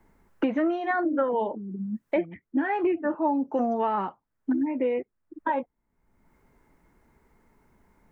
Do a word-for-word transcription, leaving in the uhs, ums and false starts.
ディズニーランド、え、ないです、香港は。ないです。はい。